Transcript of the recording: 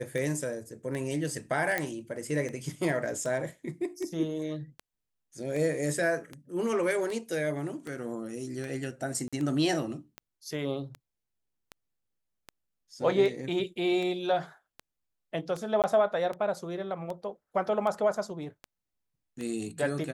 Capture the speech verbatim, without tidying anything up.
defensa, se ponen ellos, se paran y pareciera que te quieren abrazar. Sí, So, e- esa, uno lo ve bonito, digamos, ¿no? Pero ellos, ellos están sintiendo miedo, ¿no? sí. So, Oye, eh, y, y la, entonces le vas a batallar para subir en la moto. ¿Cuánto es lo más que vas a subir eh, de creo que